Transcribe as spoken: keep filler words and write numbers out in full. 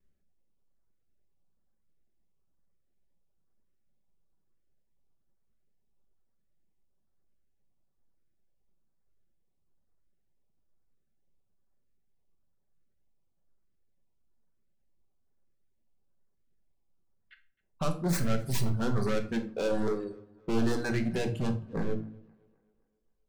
Haklısın, haklısın kanka. Zaten e, böyle yerlere giderken e,